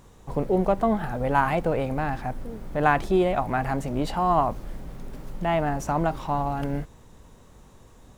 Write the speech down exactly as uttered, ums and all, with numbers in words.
คุณอุ้มก็ต้องหาเวลาให้ตัวเองมากครับเวลาที่ได้ออกมาทำสิ่งที่ชอบได้มาซ้อมละคร